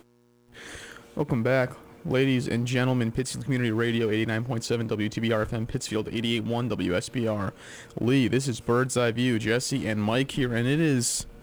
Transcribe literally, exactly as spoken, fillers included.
Welcome back, ladies and gentlemen. Pittsfield Community Radio, eighty-nine point seven W T B R F M, Pittsfield, eighty-eight point one W S B R Lee. This is Bird's Eye View. Jesse and Mike here, and it is